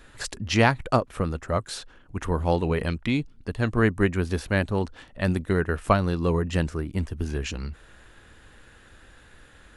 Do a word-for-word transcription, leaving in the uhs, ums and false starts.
jacked up from the trucks, which were hauled away empty, the temporary bridge was dismantled, and the girder finally lowered gently into position.